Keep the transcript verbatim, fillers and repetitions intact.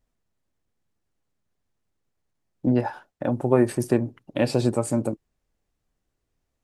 Ya, es un poco difícil esa situación también.